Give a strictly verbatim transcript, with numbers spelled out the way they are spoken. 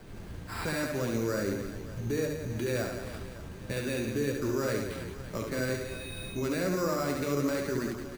sampling rate, bit depth, and then bit rate, okay? Whenever I go to make a